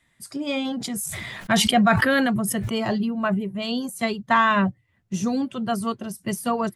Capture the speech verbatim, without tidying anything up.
os clientes. Acho que é bacana você ter ali uma vivência e estar junto das outras pessoas.